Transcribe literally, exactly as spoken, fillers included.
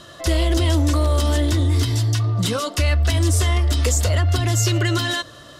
Terme un gol. Yo que pensé que esto era para siempre mala.